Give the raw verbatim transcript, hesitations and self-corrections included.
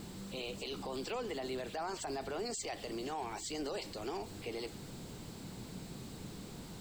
eh, el control de la libertad avanza en la provincia terminó haciendo esto, ¿no? Que el